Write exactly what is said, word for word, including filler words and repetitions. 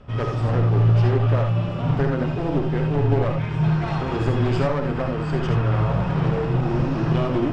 kako sam rekao od početka, temeljem odluke odbora za obilježavanje dana sjećanja u gradu